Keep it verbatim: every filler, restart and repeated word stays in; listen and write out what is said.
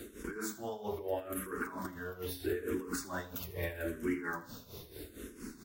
This will go on for a couple of years, it looks like, and we are